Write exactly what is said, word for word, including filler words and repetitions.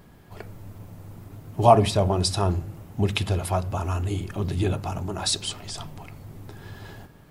غواړم چې د افغانستان ملکی تلفات بارانه وي او د دې لپاره مناسب صلح نظام